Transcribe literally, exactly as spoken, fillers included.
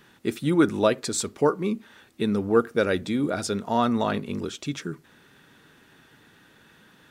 If you would like to support me in the work that I do as an online English teacher,